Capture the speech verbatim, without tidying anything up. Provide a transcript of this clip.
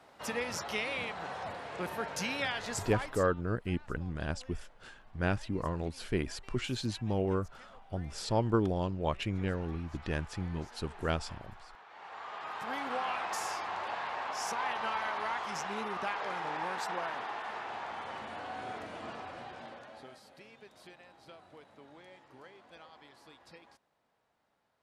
Today's game, but for Diaz, just Deaf gardener apron masked with Matthew Arnold's face pushes his mower on the somber lawn, watching narrowly the dancing motes of grass halms. Three walks. Sayonara. Rockies needed that one in the worst way. So Stevenson ends up with the win. Graveman obviously takes